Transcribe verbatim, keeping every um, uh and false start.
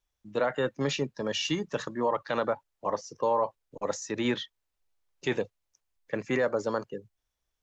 الدراع كده تمشي، تمشيه تخبيه ورا الكنبة، ورا الستارة، ورا السرير كده. كان في لعبة زمان كده.